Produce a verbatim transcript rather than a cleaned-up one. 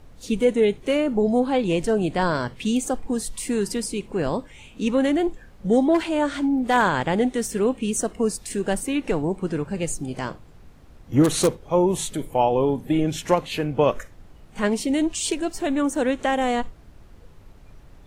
기대될 때 뭐뭐 할 예정이다, be supposed to 쓸 수 있고요. 이번에는 뭐뭐 해야 한다 라는 뜻으로 be supposed to가 쓰일 경우 보도록 하겠습니다. You're supposed to follow the instruction book. 당신은 취급 설명서를 따라야